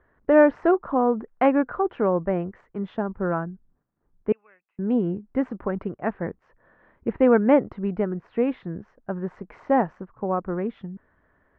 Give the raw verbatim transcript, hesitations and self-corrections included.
There are so-called agricultural banks in Champaran. They were, to me, disappointing efforts, if they were meant to be demonstrations of the success of cooperation.